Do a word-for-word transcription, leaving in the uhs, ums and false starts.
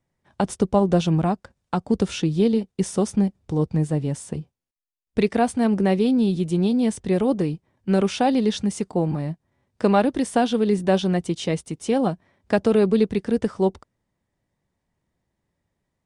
Отступал даже мрак, окутавший ели и сосны плотной завесой. Прекрасное мгновение единения с природой нарушали лишь насекомые. Комары присаживались даже на те части тела, которые были прикрыты хлопком.